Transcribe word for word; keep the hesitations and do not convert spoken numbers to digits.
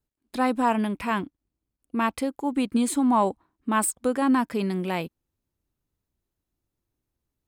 Driver नोंथां, माथो कभिदनि समाव मास्कबो गानाखै नोंलाय?